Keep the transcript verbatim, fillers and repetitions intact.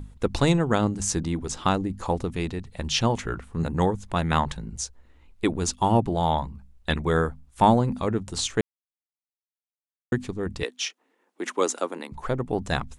The plain around the city was highly cultivated and sheltered from the north by mountains. It was oblong, and where, falling out of the circular ditch, which was of an incredible depth,